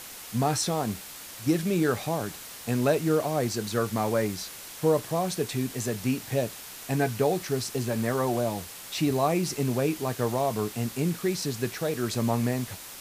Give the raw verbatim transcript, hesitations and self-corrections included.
My son, give me your heart, and let your eyes observe my ways. For a prostitute is a deep pit, an adulteress is a narrow well. She lies in wait like a robber, and increases the traitors among mankind.